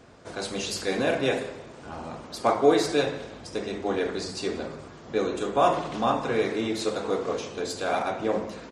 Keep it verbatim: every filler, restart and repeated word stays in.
Космическая энергия, спокойствие с таких более позитивных, белый тюрбан, мантры и все такое прочее. То есть объем